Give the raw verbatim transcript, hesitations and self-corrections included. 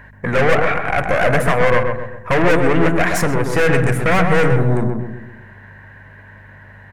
اللي هو ادافع ورا. هو بيقول لك احسن وسيله للدفاع هي الهجوم.